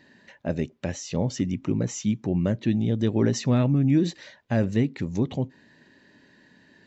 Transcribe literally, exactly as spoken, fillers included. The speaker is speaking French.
avec patience et diplomatie pour maintenir des relations harmonieuses avec votre entourage.